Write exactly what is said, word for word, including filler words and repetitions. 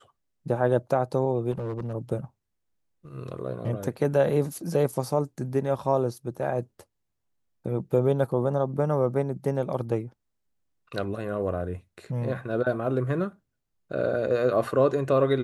دي حاجة بتاعته هو بينه وبين ربنا. مم، الله ينور انت عليك. كده ايه، ف- زي فصلت الدنيا خالص بتاعت ما بينك وبين ربنا وما بين الدنيا الأرضية. الله ينور عليك. مم. احنا بقى يا معلم هنا آه، افراد، انت راجل